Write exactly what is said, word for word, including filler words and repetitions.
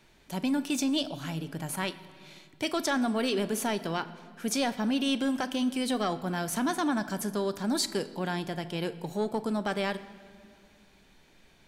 旅の記事にお入りください。ペコちゃんの森ウェブサイトは、富士屋ファミリー文化研究所が行うさまざまな活動を楽しくご覧いただけるご報告の場である。